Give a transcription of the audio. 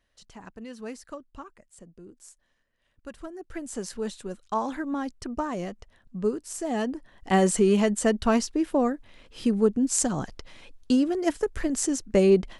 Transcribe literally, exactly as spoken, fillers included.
"To tap in his waistcoat pocket," said Boots. But when the princess wished with all her might to buy it, Boots said, as he had said twice before, he wouldn't sell it, even if the princess bade